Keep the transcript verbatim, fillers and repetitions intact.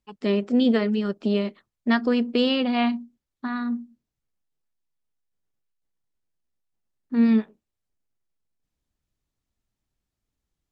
तो इतनी गर्मी होती है, ना कोई पेड़ है। हाँ। हम्म।